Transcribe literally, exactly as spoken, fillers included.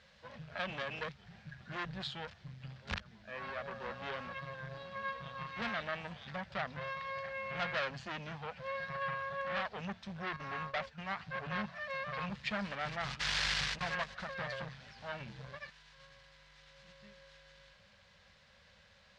enne enne ye di so eh abodo bi ono ye nanano batam na ga se ni ho na omutu gold mo mbas na omu omu twamra na na makata so on